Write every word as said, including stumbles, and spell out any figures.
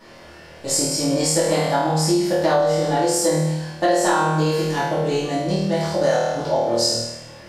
De justitie-minister kent een motie, vertelde journalisten dat de samenleving haar problemen niet met geweld moet oplossen.